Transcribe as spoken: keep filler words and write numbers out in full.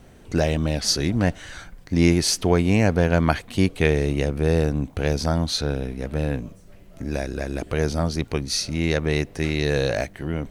de la M R C, mais les citoyens avaient remarqué qu'il y avait une présence, euh, il y avait la, la, la présence des policiers avait été euh, accrue un